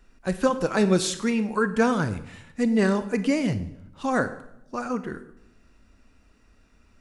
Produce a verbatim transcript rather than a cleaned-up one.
I felt that I must scream or die, and now again, hark, louder.